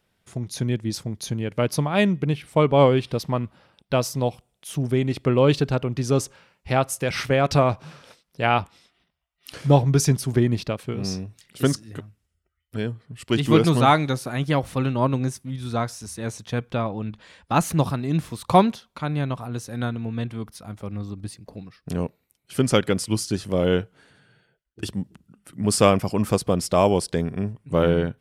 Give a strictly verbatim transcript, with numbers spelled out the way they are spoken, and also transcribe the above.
funktioniert, wie es funktioniert. Weil zum einen bin ich voll bei euch, dass man das noch zu wenig beleuchtet hat und dieses Herz der Schwerter, ja, noch ein bisschen zu wenig dafür ist. Ich finde es Ja, ich wollte nur mal. sagen, dass es eigentlich auch voll in Ordnung ist, wie du sagst, das erste Chapter und was noch an Infos kommt, kann ja noch alles ändern. Im Moment wirkt es einfach nur so ein bisschen komisch. Ja, ich finde es halt ganz lustig, weil ich muss da einfach unfassbar an Star Wars denken, weil